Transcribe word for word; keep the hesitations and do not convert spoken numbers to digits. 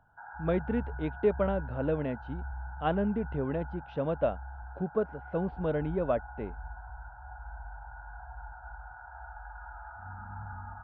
मैत्रीत एकटेपणा घालवण्याची, आनंदी ठेवण्याची क्षमता खूपच संस्मरणीय वाटते.